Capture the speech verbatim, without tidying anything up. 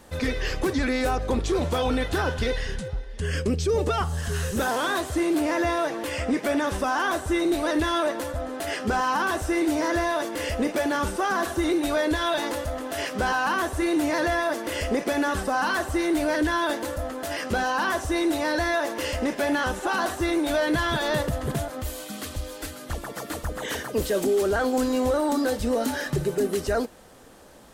Kwa ajili yako mchumba unitake mchumba, basi nielewe, nipe nafasi niwe nawe. Basi nielewe, nipe nafasi niwe nawe. Basi nielewe, nipe nafasi niwe nawe. Basi nielewe, nipe nafasi niwe nawe. Mchaguo langu ni wewe, unajua kipenzi changu.